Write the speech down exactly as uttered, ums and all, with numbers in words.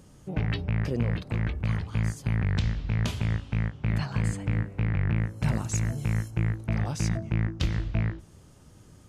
u trenutku talasanja. Talasanje. Talasanje. Talasanje.